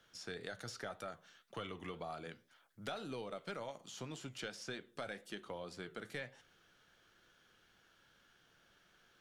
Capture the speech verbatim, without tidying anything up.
e a cascata quello globale. Da allora però sono successe parecchie cose, perché